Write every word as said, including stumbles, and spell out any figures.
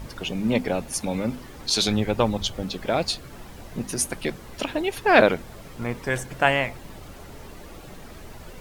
tylko że on nie gra w ten moment, szczerze nie wiadomo, czy będzie grać i to jest takie trochę nie fair. No i to jest pytanie,